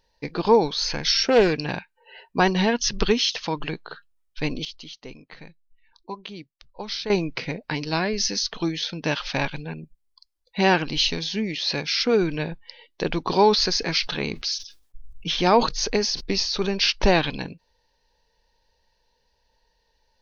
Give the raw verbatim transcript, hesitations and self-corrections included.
großer, schöner, mein Herz bricht vor Glück, wenn ich dich denke. O gib, o schenke ein leises Grüßen der Fernen. Herrliche, süße, schöne, der du Großes erstrebst, ich jauchz es bis zu den Sternen.